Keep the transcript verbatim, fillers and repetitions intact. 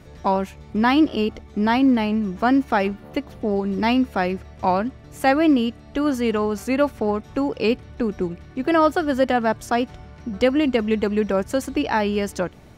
और nine eight nine nine one five six four nine five or seven eight two zero zero four two eight two two. You can also visit our website w w w dot saraswati I A S dot in.